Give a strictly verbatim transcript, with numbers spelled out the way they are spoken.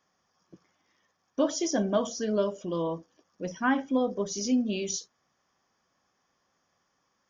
Buses are mostly low floor, with high floor buses in use.